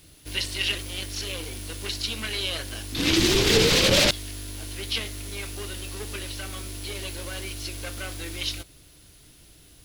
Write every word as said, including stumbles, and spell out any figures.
Достижение целей. Допустимо ли это? Отвечать не буду, не глупо ли в самом деле говорить всегда правду и вечно